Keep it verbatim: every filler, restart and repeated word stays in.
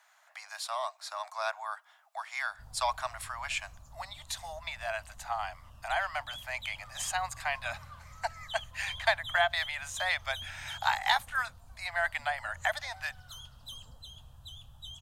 be the song, so I'm glad we're we're here. It's all come to fruition. When you told me that at the time, and I remember thinking, and this sounds kind of kind of crappy of me to say, but uh, after the American Nightmare, everything that